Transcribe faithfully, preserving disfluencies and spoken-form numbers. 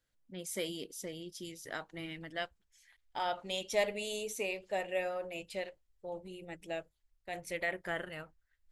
नहीं, सही सही चीज आपने, मतलब आप नेचर भी सेव कर रहे हो, नेचर को भी मतलब कंसिडर कर रहे हो।